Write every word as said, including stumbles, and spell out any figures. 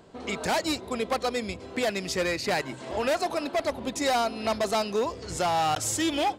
Hitaji kunipata mimi pia ni mshereheshaji. Unaweza kunipata kupitia namba zangu za simu